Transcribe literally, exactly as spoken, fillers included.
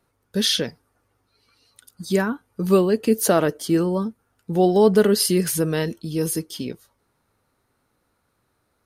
— Пиши: «Я – великий цар Аттіла, володар усіх земель і язиків».